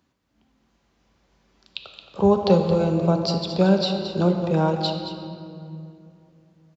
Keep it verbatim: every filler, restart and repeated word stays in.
про тв двадцать пять ноль пять